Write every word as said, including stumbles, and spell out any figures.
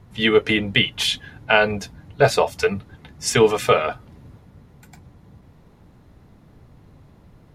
European beech, and, less often, silver fir.